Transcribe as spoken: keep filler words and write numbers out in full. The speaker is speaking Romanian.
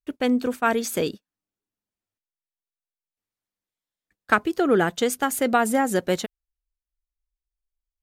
pentru farisei. Capitolul acesta se bazează pe